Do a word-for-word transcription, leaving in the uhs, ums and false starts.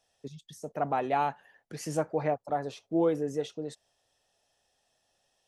a gente precisa trabalhar, precisa correr atrás das coisas e as coisas